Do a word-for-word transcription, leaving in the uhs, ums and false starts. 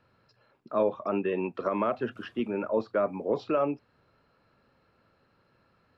auch an den dramatisch gestiegenen Ausgaben Russlands.